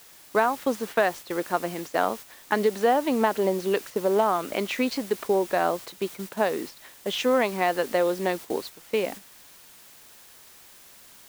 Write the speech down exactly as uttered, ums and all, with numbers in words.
Ralph was the first to recover himself, and observing Madeleine's looks of alarm, entreated the poor girl to be composed, assuring her that there was no cause for fear.